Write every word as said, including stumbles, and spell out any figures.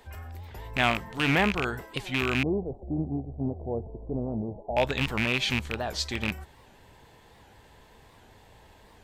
Now, remember, if you remove a student user from the course, it's going to remove all the information for that student